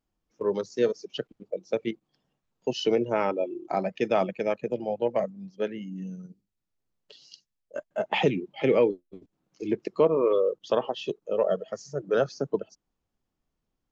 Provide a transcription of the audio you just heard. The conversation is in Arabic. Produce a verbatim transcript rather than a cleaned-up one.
في الرومانسية بس بشكل فلسفي، خش منها على ال- على كده على كده على كده، الموضوع بقى بالنسبة لي آه، حلو حلو قوي. الابتكار آه، بصراحة شيء رائع، بيحسسك بنفسك وبيحسسك